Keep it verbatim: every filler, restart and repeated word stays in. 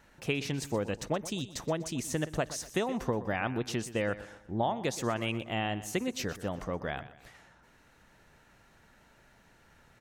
for the twenty twenty Cineplex Film Program, which is their longest running and signature film program.